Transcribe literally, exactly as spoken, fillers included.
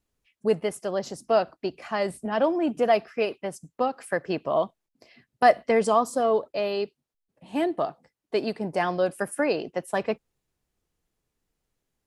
with this delicious book, because not only did I create this book for people, but there's also a handbook that you can download for free. That's like a